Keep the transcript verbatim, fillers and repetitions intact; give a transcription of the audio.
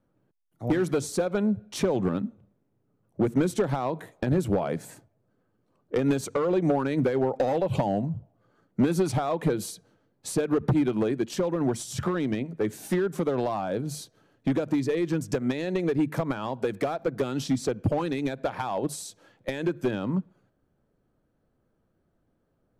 Here's the seven children with Mister Houck and his wife. In this early morning, they were all at home. Missus Houck has said repeatedly the children were screaming. They feared for their lives. You got these agents demanding that he come out. They've got the guns, she said, pointing at the house and at them.